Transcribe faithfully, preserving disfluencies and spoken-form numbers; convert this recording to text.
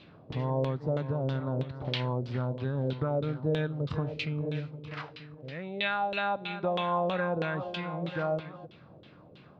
پا زدنت پا زده بر دل خوشی ای علم دار رشیدم